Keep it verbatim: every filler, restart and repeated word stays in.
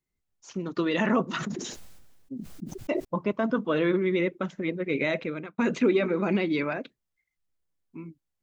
si no tuviera ropa? ¿O qué tanto podré vivir mi vida viendo que cada que va una patrulla me van a llevar? Mm.